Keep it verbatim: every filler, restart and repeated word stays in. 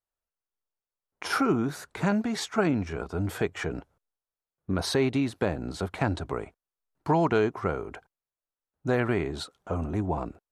Truth can be stranger than fiction. Mercedes-Benz of Canterbury, Broad Oak Road. There is only one.